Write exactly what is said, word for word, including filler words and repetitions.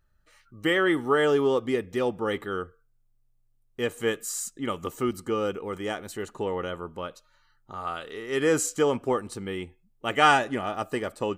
very rarely will it be a deal breaker if it's, you know, the food's good or the atmosphere is cool or whatever. But uh, it is still important to me. Like I, you know, I think I've told